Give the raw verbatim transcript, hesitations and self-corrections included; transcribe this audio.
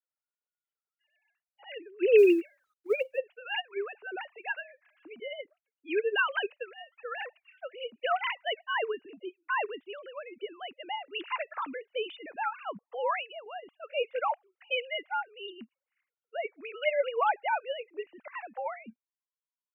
We, we did cement. We went to the Met together. We did. You did not like cement, correct? Don't act like I was the, I was the only one who didn't like cement. We had a conversation about how boring it was. Okay, so don't pin this on me. Like, we literally walked out and be like, this is kind of boring.